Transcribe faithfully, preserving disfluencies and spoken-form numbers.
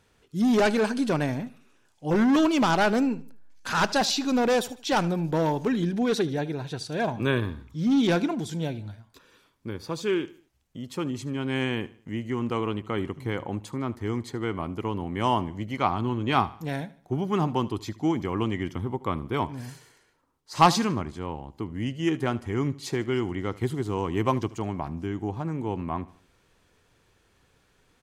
이 이야기를 하기 전에 언론이 말하는 가짜 시그널에 속지 않는 법을 일부에서 이야기를 하셨어요. 네. 이 이야기는 무슨 이야기인가요? 네, 사실 이천이십 년에 위기 온다 그러니까 이렇게 엄청난 대응책을 만들어 놓으면 위기가 안 오느냐? 네. 그 부분 한번 또 짚고 이제 언론 얘기를 좀 해볼까 하는데요. 네. 사실은 말이죠. 또 위기에 대한 대응책을 우리가 계속해서 예방접종을 만들고 하는 것만